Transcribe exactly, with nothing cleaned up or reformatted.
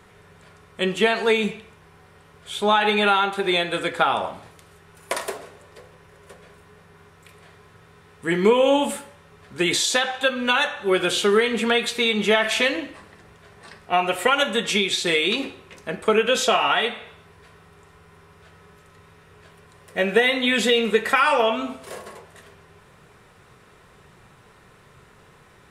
and gently sliding it onto the end of the column. Remove the septum nut where the syringe makes the injection on the front of the G C and put it aside. And then using the column